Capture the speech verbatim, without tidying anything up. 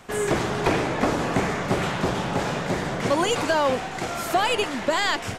Malik, though, fighting back.